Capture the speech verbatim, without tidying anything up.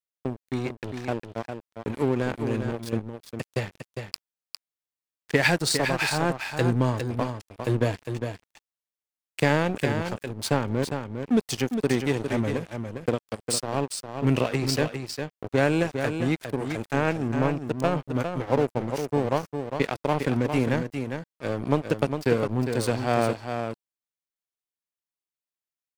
في الحلقة الأولى من الموسم الثاني في أحد الصباحات الماضية الباردة كان المسامر متجه في طريقه لعمله تلقى اتصال من رئيسه وقال له أبيك تروح الآن منطقة معروفة مشهورة في أطراف المدينة، منطقة منتزهات